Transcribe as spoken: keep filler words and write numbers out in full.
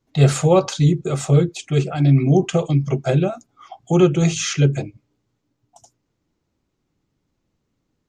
Der Vortrieb erfolgt durch einen Motor und Propeller oder durch Schleppen.